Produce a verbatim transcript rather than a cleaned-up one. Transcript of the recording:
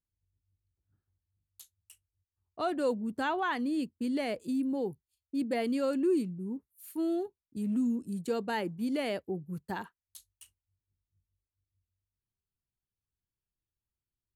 Odò Ògùtà wà ní ìpínlẹ̀ Imo, ibẹ̀ ni olú-ìlú fún ìlú ìjọba ìbílẹ̀ Ògùtà.